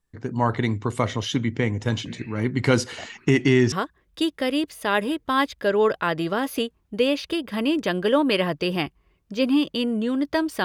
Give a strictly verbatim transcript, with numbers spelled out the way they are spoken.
that marketing professionals should be paying attention to, right? Because it is कि करीब साढ़े पाँच करोड़ आदिवासी देश के घने जंगलों में रहते हैं, जिन्हें इन न्यूनतम